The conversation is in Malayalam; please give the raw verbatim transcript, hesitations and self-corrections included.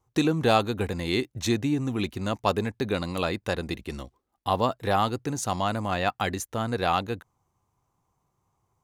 തിലം രാഗഘടനയെ ജതി എന്ന് വിളിക്കുന്ന പതിനെട്ട് ഗണങ്ങളായി തരംതിരിക്കുന്നു, അവ രാഗത്തിന് സമാനമായ അടിസ്ഥാന രാഗ